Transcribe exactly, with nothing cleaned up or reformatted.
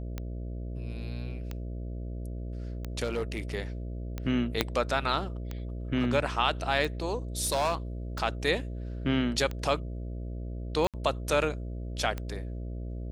चलो ठीक है। एक बता ना, अगर हाथ आए तो सौ खाते, जब थक तो पत्थर चाटते।